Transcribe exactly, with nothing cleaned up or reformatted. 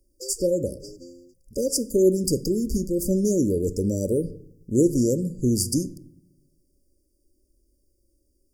Stardust. That's according to three people familiar with the matter. Rivian, whose deep